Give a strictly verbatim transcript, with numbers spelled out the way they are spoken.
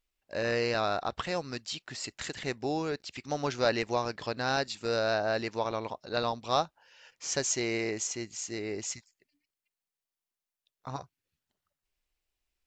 Et euh, après, on me dit que c'est très très beau. Typiquement, moi, je veux aller voir Grenade, je veux aller voir l'Al- l'Alhambra. Ça, c'est, c'est, c'est, c'est- ah,